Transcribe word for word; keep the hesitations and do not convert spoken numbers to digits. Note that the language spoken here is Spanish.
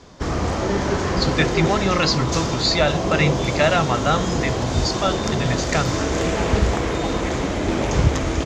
Su testimonio resultó crucial para implicar a Madame de Montespan en el escándalo.